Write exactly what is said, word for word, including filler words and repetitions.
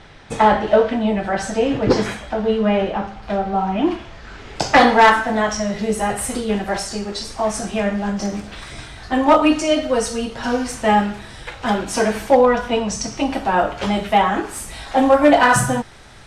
at the Open University, which is a wee way up the line, and Raf Bonetta, who's at City University, which is also here in London. And what we did was we posed them um, sort of four things to think about in advance, and we're going to ask them